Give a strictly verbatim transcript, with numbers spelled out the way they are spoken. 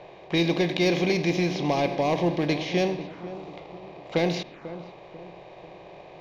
Please look at carefully. This is my powerful prediction. Friends,